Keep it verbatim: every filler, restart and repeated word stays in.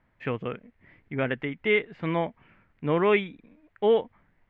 症と言われていて、その呪いを